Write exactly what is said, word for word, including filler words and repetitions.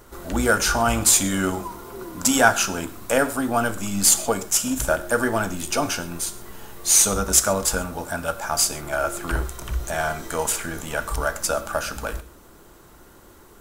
we are trying to deactuate every one of these Hoyt teeth at every one of these junctions so that the skeleton will end up passing uh, through and go through the uh, correct uh, pressure plate.